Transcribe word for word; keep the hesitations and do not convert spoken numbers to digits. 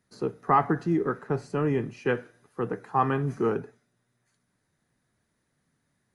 of property or custodianship for the common good.